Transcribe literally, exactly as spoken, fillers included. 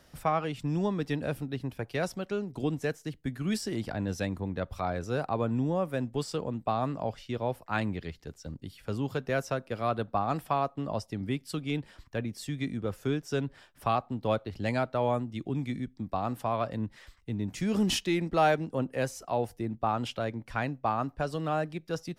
fahre ich nur mit den öffentlichen Verkehrsmitteln. Grundsätzlich begrüße ich eine Senkung der Preise, aber nur, wenn Busse und Bahnen auch hierauf eingerichtet sind. Ich versuche derzeit gerade Bahnfahrten aus dem Weg zu gehen, da die Züge überfüllt sind, Fahrten deutlich länger dauern, die ungeübten Bahnfahrer in, in den Türen stehen bleiben und es auf den Bahnsteigen kein Bahnpersonal gibt, das die